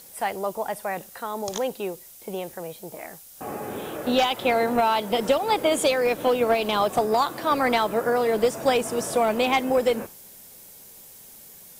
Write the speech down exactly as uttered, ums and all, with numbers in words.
site local S Y R dot com will link you to the information there. Yeah, Karen, Rod, don't let this area fool you right now. It's a lot calmer now, but earlier this place was stormed. They had more than